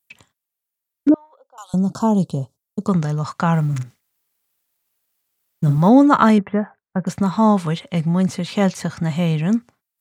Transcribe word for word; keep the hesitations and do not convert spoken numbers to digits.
nó a galan na carige a gundailech garman. Na móna aibre agus na hábhair ag muintir cheilteach na héireann